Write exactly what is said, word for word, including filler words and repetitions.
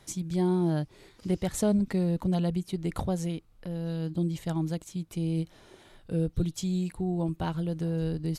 si bien euh, des personnes que, qu'on a l'habitude de croiser euh, dans différentes activités euh, politiques où on parle de, de